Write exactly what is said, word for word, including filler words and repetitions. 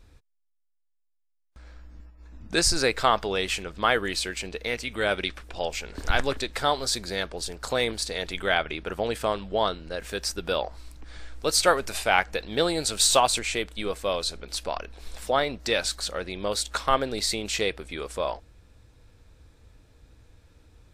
This is a compilation of my research into anti-gravity propulsion. I've looked at countless examples and claims to anti-gravity, but have only found one that fits the bill. Let's start with the fact that millions of saucer-shaped U F Os have been spotted. Flying discs are the most commonly seen shape of U F O.